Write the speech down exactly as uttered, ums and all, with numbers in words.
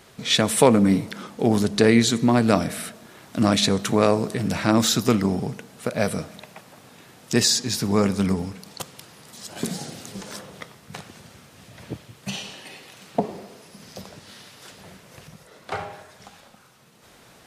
shall follow me all the days of my life, and I shall dwell in the house of the Lord forever. This is the word of the Lord.